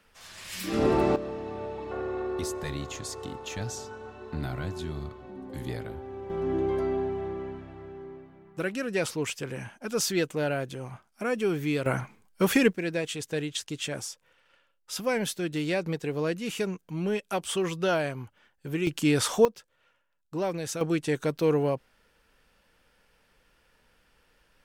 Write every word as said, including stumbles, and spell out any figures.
Исторический час на радио «Вера». Дорогие радиослушатели, это Светлое радио, радио «Вера». В эфире передача «Исторический час». С вами в студии я, Дмитрий Володихин. Мы обсуждаем Великий Исход, главное событие которого